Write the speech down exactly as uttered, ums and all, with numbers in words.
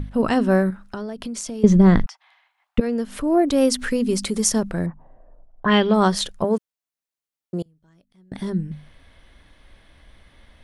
However, all I can say is that, during the four days previous to the supper, I lost all me by M M